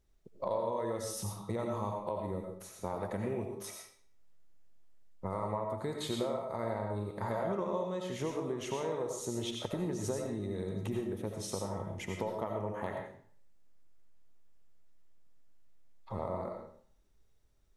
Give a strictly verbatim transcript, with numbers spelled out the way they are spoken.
اه يا اسطى، يا نهار ابيض، ده ده كان موت. آه ما اعتقدش، لا آه يعني هيعملوا اه ماشي شغل شويه، بس مش اكيد مش زي الجيل اللي فات الصراحه، يعني مش متوقع منهم حاجه.